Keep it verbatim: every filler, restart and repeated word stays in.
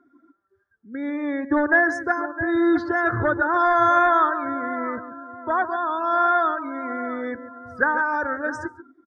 میدونستم پیش خدایی بابایی سر رسید